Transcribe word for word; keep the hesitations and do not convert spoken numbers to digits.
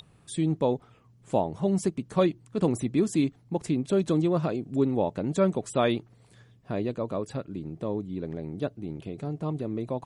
宣布防空識別區。佢同時表示，目前最重要嘅係緩和緊張局勢。喺一九九七年到二零零一年期間擔任美國